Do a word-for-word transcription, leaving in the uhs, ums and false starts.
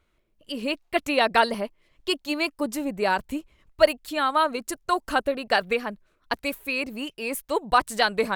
ਇਹ ਘਟੀਆ ਗੱਲ ਹੈ ਕੀ ਕਿਵੇਂ ਕੁੱਝ ਵਿਦਿਆਰਥੀ ਪ੍ਰੀਖਿਆਵਾਂ ਵਿੱਚ ਧੋਖਾਧੜੀ ਕਰਦੇ ਹਨ ਅਤੇ ਫਿਰ ਵੀ ਇਸ ਤੋਂ ਬਚ ਜਾਂਦੇ ਹਨ।